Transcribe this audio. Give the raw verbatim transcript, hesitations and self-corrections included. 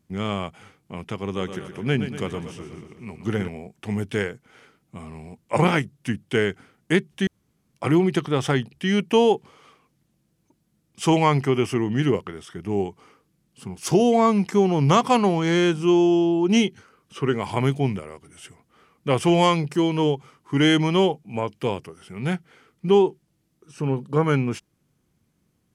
が宝田明とねニック・アダムスのグレンを止めてあの危ないって言ってえってあれを見てくださいって言うと双眼鏡でそれを見るわけですけど、その双眼鏡の中の映像にそれがはめ込んであるわけですよ。だから双眼鏡のフレームのマットアートですよねのその画面の